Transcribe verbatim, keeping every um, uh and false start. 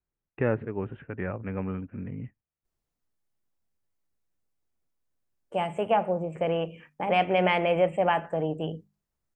कैसे कोशिश करी आपने कंप्लेन करने की? कैसे क्या कोशिश करी? मैंने अपने मैनेजर से बात करी थी।